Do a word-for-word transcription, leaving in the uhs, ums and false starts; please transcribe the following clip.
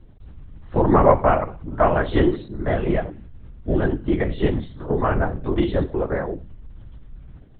Formava part de la gens Mèlia, una antiga gens romana d'origen plebeu.